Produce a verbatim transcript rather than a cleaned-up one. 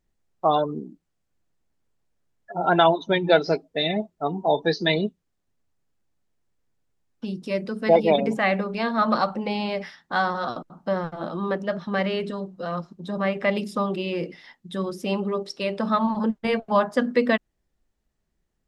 Announcement कर सकते हैं हम ऑफिस में ही। ठीक है, तो फिर क्या ये कह भी रहे डिसाइड हो गया। हम अपने आ, आ, मतलब हमारे जो आ, जो हमारे कलीग्स होंगे जो सेम ग्रुप्स के, तो हम उन्हें व्हाट्सएप पे कर